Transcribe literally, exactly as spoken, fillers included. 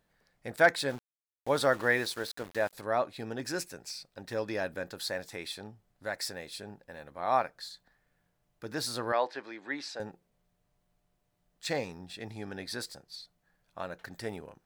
Infection was our greatest risk of death throughout human existence until the advent of sanitation, vaccination, and antibiotics. But this is a relatively recent change in human existence on a continuum.